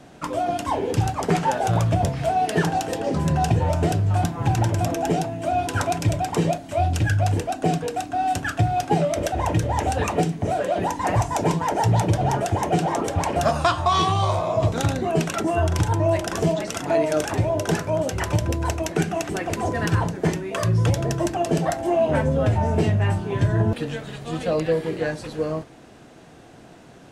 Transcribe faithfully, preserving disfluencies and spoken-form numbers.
Could you, could you tell them don't put gas as well?